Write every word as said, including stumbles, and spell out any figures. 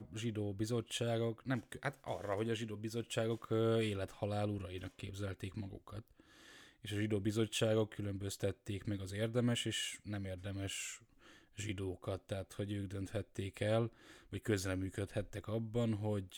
zsidó bizottságok, nem, hát arra, hogy a zsidó bizottságok élet-halál urainak képzelték magukat. És a zsidó bizottságok különböztették meg az érdemes és nem érdemes zsidókat, tehát hogy ők dönthették el, vagy közreműködhettek abban, hogy